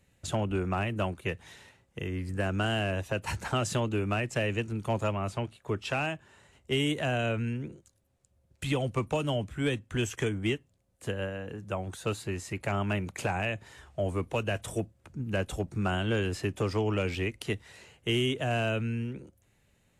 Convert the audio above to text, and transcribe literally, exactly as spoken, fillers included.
deux mètres, donc euh, évidemment, euh, faites attention deux mètres, ça évite une contravention qui coûte cher. Et euh, puis on peut pas non plus être plus que huit, euh, donc ça c'est, c'est quand même clair. On veut pas d'attroup, d'attroupement, là, c'est toujours logique. Et euh,